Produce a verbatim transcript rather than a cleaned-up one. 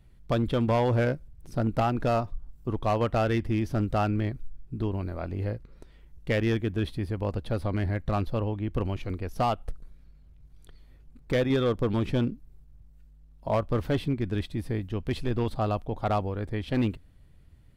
पंचम भाव है, संतान का रुकावट आ रही थी, संतान में दूर होने वाली है। कैरियर की दृष्टि से बहुत अच्छा समय है, ट्रांसफ़र होगी प्रमोशन के साथ। कैरियर और प्रमोशन और प्रोफेशन की दृष्टि से जो पिछले दो साल आपको ख़राब हो रहे थे शनि के,